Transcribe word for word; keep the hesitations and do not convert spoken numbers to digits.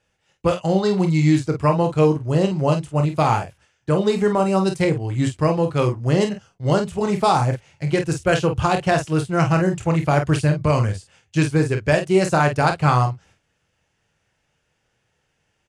but only when you use the promo code W I N one twenty-five. Don't leave your money on the table. Use promo code W I N one twenty-five and get the special podcast listener one hundred twenty-five percent bonus. Just visit bet D S I dot com.